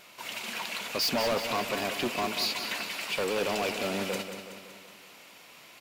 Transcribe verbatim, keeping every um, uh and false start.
a smaller pump and have two pumps, which I really don't like doing, but